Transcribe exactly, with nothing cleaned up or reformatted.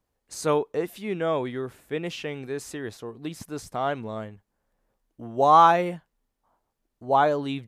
So if you know you're finishing this series, or at least this timeline, why why leave